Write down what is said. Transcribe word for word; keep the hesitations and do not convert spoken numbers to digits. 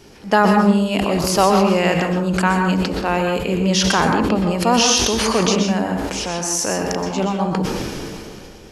dawni ojcowie dominikanie tutaj mieszkali, ponieważ tu wchodzimy przez tą zieloną budowę.